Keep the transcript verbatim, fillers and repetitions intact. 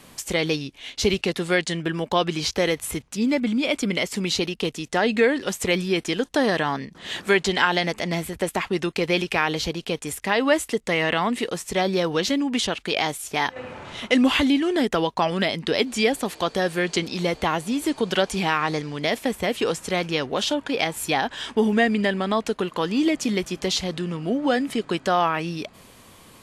الأسترالي. شركة فيرجن بالمقابل اشترت ستين بالمئة من أسهم شركة تايجر الأسترالية للطيران. فيرجن أعلنت أنها ستستحوذ كذلك على شركة سكاي ويست للطيران في أستراليا وجنوب شرق آسيا. المحللون يتوقعون أن تؤدي صفقة فيرجن إلى تعزيز قدرتها على المنافسة في أستراليا وشرق آسيا، وهما من المناطق القليلة التي تشهد نموا في قطاع